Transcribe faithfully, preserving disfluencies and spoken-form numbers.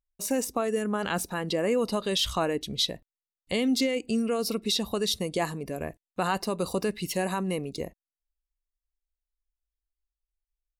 اسپایدرمن از پنجره اتاقش خارج میشه. ام جی این راز رو پیش خودش نگه میداره و حتی به خود پیتر هم نمیگه.